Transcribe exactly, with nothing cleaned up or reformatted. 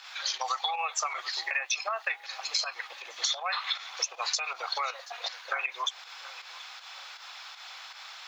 Новый год, самые такие горячие даты, они сами хотели бусовать, потому что там цены доходят крайне доступно.